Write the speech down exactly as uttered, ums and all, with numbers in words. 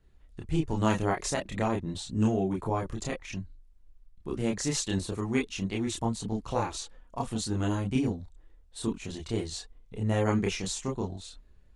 The people neither accept guidance nor require protection, but the existence of a rich and irresponsible class offers them an ideal, such as it is, in their ambitious struggles.